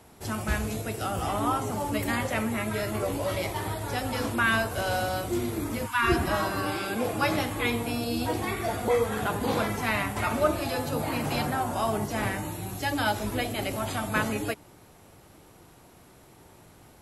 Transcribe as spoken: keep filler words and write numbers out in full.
trong ban miếng bịch ở đó xong một lấy na trăm hàng giờ thì gồm ổ nè chân dương bao dương bao nụ bánh là ngày thì đọc buồn trà đọc buồn khi dương chụp thì tiền đâu ổn trà chân ở complete này để con trong ban miếng bịch